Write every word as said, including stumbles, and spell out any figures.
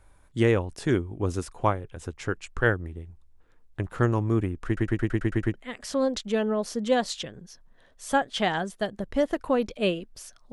Yale, too, was as quiet as a church prayer meeting, and Colonel Moody pre pre pre pre pre pre pre pre excellent general suggestions, such as that the pithecoid apes